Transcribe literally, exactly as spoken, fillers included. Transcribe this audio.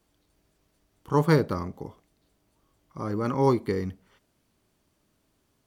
Profeetaanko? Aivan oikein.